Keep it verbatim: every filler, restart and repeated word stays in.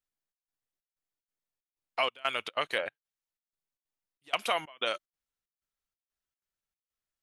Oh, Dino. Okay. Yeah, I'm talking about the